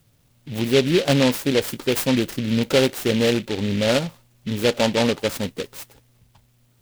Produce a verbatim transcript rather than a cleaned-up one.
Vous aviez annoncé la suppression des tribunaux correctionnels pour mineurs, nous attendons le prochain texte.